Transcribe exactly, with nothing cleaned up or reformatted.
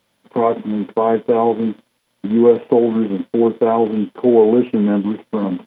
approximately five thousand U S soldiers and four thousand coalition members from